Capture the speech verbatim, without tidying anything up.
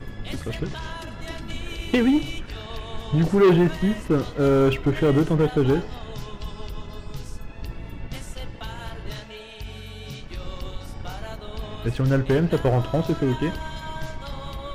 Et oui. Du coup là j'ai six, euh, je peux faire deux tentages sagesse. Et si on a le P M ça part en trans et c'est ok.